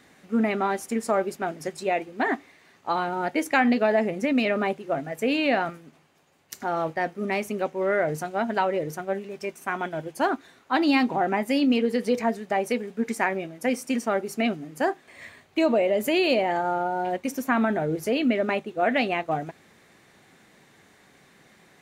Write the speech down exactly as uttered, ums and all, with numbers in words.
ब्रुनाईमा still सर्भिसमा हुनुहुन्छ जिआरयुमा। त्यस कारणले गर्दाखेरि चाहिँ मेरो माइती घरमा चाहिँ उता ब्रुनाई सिङ्गापुरहरूसँग लाउरेहरूसँग रिलेटेड सामानहरू छ। अनि यहाँ घरमा चाहिँ मेरो चाहिँ जेठाजु दाइ चाहिँ ब्रिटिस आर्मी हुनुहुन्छ, स्टिल सर्भिसमै हुनुहुन्छ। त्यो भएर चाहिँ त्यस्तो सामानहरू चाहिँ मेरो माइती घर र यहाँ घरमा